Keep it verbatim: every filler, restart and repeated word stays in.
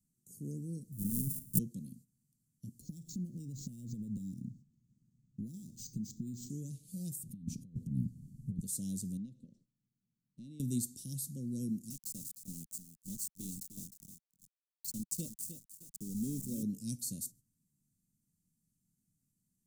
quarter hole opening, approximately the size of a dime. Rats can squeeze through a half-inch opening, or the size of a nickel. Any of these possible rodent access points must be inspected. Some tips to remove rodent access